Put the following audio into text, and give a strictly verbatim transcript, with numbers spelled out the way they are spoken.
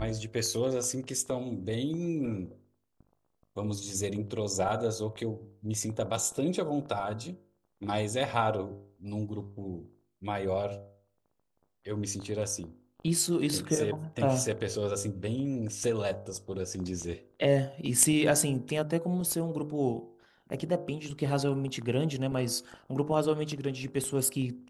mas de pessoas assim que estão bem, vamos dizer, entrosadas ou que eu me sinta bastante à vontade, mas é raro num grupo maior eu me sentir assim. Isso, isso Tem que que eu ia ser, tem que comentar. ser pessoas assim bem seletas, por assim dizer. É, e se, assim, tem até como ser um grupo. É que depende do que é razoavelmente grande, né? Mas um grupo razoavelmente grande de pessoas que